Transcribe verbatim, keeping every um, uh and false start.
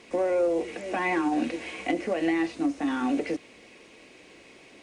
grew sound into a national sound because